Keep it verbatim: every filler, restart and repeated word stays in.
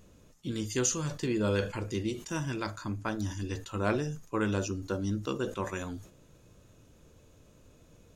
Inició sus actividades partidistas en las campañas electorales por el Ayuntamiento de Torreón.